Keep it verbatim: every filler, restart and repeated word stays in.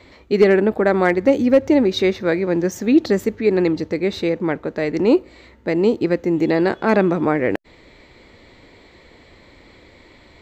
ಇದೆರಡನ್ನೂ ಕೂಡ ಮಾಡಿದ್ದೆ. ಇವತ್ತಿನ ವಿಶೇಷವಾಗಿ ಒಂದು ಸ್ವೀಟ್ ರೆಸಿಪಿಯನ್ನು ನಿಮ್ಮ ಜೊತೆಗೆ ಶೇರ್ ಮಾಡ್ಕೋತಾ ಇದ್ದೀನಿ. ಬನ್ನಿ ಇವತ್ತಿನ ದಿನನ ಆರಂಭ ಮಾಡೋಣ.